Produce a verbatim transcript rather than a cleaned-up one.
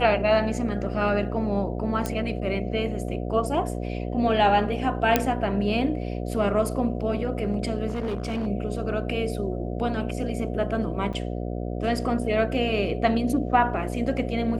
La verdad a mí se me antojaba ver cómo, cómo hacían diferentes este, cosas, como la bandeja paisa también, su arroz con pollo, que muchas veces le echan incluso creo que su, bueno, aquí se le dice plátano macho. Entonces considero que también su papa, siento que tiene mucho